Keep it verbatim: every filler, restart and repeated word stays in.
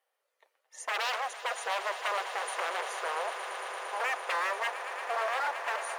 será responsável pela conservação, montagem e manutenção